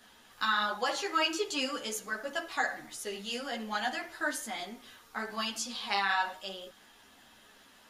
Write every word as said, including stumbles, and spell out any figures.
Uh, what you're going to do is work with a partner. So you and one other person are going to have a